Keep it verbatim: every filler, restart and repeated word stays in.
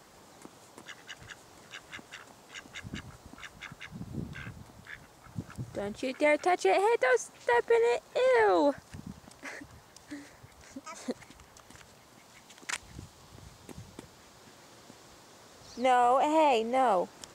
Don't you dare touch it. Hey, don't step in it. Ew. No, hey, no.